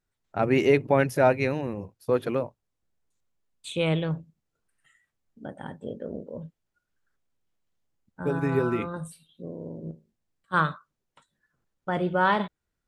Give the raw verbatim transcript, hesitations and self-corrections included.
अभी एक पॉइंट से आगे हूँ, सोच लो। चलो बताती हूँ तुमको। आ, जल्दी जल्दी। सो, हाँ, परिवार